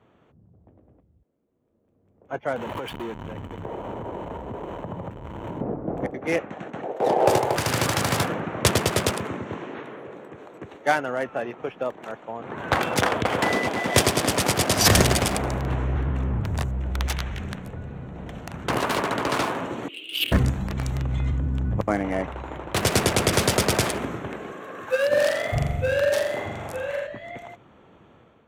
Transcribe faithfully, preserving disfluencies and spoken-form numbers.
I tried to push the objective. Get. Guy on the right side, he pushed up in our spawn. Planning A.